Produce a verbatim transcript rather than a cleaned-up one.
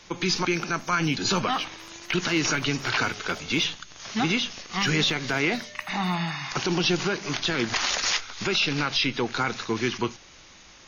pisma, piękna pani. Zobacz, tutaj jest zagięta kartka, widzisz? No. Widzisz? Czujesz, jak daje? A to może we... Czekaj, weź się natrzyj tą kartką, wiesz, bo